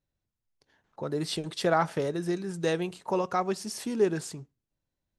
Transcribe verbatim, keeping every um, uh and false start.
Quando eles tinham que tirar férias, eles devem que colocavam esses filler assim.